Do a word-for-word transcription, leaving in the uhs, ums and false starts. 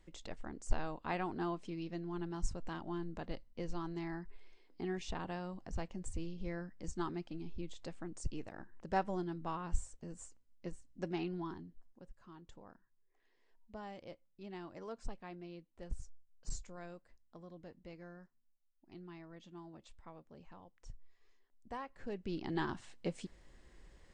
huge difference. So I don't know if you even want to mess with that one, but it is on there. Inner shadow, as I can see here, is not making a huge difference either. The bevel and emboss is is the main one with contour. But it, you know, it looks like I made this stroke a little bit bigger in my original, which probably helped. That could be enough if you